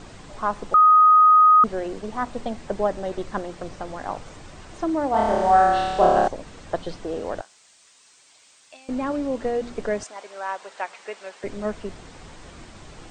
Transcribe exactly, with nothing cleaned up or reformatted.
possible injury, we have to think that the blood may be coming from somewhere else, somewhere like a large blood vessel, such as the aorta. And now we will go to the gross anatomy lab with Doctor Good Murphy.